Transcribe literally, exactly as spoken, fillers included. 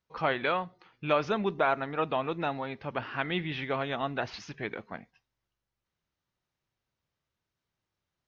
کایلا لازم بود برنامه را دانلود نمایید تا به همه ویژگی‌های آن دسترسی پیدا کنید.